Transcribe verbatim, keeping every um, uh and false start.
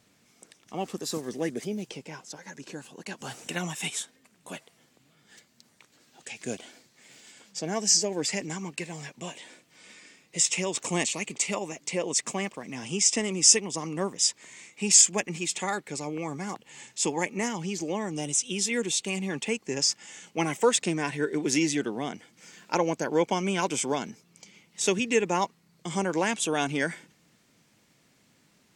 I'm going to put this over his leg, but he may kick out, so I got to be careful. Look out, bud. Get out of my face. Quit. Okay, good. So now this is over his head, and I'm going to get on that butt. His tail's clenched. I can tell that tail is clamped right now. He's sending me signals I'm nervous. He's sweating. He's tired because I wore him out. So right now, he's learned that it's easier to stand here and take this. When I first came out here, it was easier to run. I don't want that rope on me. I'll just run. So he did about one hundred laps around here.